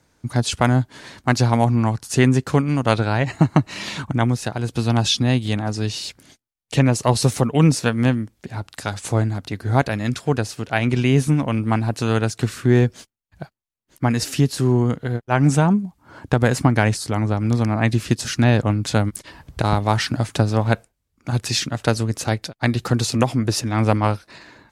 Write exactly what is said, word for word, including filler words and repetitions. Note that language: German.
Aufmerksamkeitsspanne. Manche haben auch nur noch zehn Sekunden oder drei. Und da muss ja alles besonders schnell gehen. Also ich kenne das auch so von uns. Wenn wir, ihr habt gerade vorhin, habt ihr gehört, ein Intro, das wird eingelesen und man hatte so das Gefühl, man ist viel zu äh, langsam. Dabei ist man gar nicht zu langsam, ne, sondern eigentlich viel zu schnell. Und ähm, da war schon öfter so, hat, hat sich schon öfter so gezeigt, eigentlich könntest du noch ein bisschen langsamer